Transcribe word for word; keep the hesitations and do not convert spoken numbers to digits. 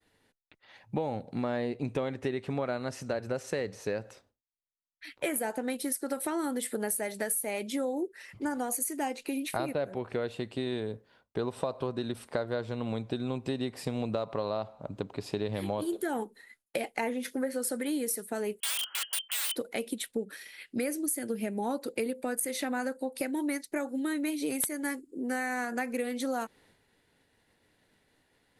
Bom, mas então ele teria que morar na cidade da sede, certo? Exatamente isso que eu tô falando, tipo, na cidade da sede ou na nossa cidade que a gente Ah, tá, é fica. porque eu achei que pelo fator dele ficar viajando muito, ele não teria que se mudar pra lá, até porque seria remoto. Então, é, a gente conversou sobre isso. Eu falei, é que, tipo, mesmo sendo remoto, ele pode ser chamado a qualquer momento para alguma emergência na, na, na grande lá.